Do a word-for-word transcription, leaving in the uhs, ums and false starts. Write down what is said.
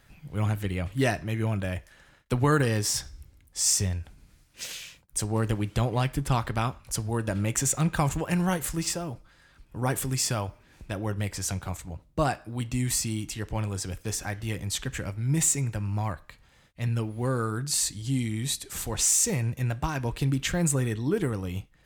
We don't have video yet. Maybe one day. The word is sin. It's a word that we don't like to talk about. It's a word that makes us uncomfortable, and rightfully so. Rightfully so. That word makes us uncomfortable. But we do see, to your point, Elizabeth, this idea in Scripture of missing the mark. And the words used for sin in the Bible can be translated literally